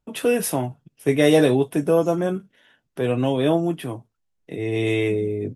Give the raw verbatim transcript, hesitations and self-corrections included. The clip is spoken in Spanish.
mucho de eso. Sé que a ella le gusta y todo también, pero no veo mucho. Eh,